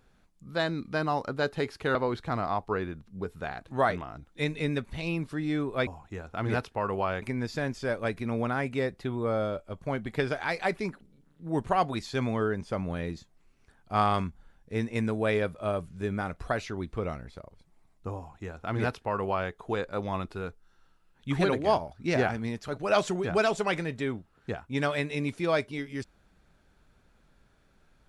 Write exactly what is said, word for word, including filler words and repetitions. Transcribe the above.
then then I'll that takes care of. I've always kind of operated with that right in mind. In in the pain for you, like oh yeah, I mean that's part of why. I, in the sense that, like, you know, when I get to a, a point, because I I think we're probably similar in some ways, um, in in the way of of the amount of pressure we put on ourselves. Oh yeah, I mean yeah. that's part of why I quit. I wanted to. You hit a again. wall, yeah. yeah. I mean, it's like, what else are we? Yeah. What else am I going to do? Yeah, you know, and and you feel like you're you're.